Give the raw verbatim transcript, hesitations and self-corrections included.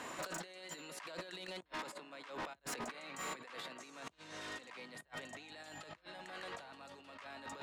Kasi di mas gagalingan niya pa sumayaw para sa gang. May dala siyang di mahina, nilagay niya sa akin dila. Ang tagal naman ng tama, gumagana ba